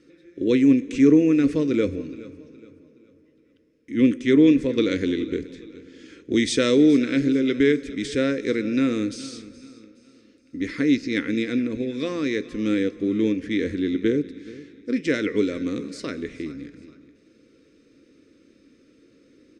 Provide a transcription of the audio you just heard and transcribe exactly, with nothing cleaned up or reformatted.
وينكرون فضلهم، ينكرون فضل أهل البيت ويساوون أهل البيت بسائر الناس، بحيث يعني أنه غاية ما يقولون في أهل البيت رجال علماء صالحين يعني.